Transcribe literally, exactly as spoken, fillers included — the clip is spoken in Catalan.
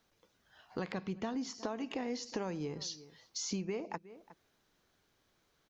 La capital històrica és Troyes, si bé actualment és Atenes.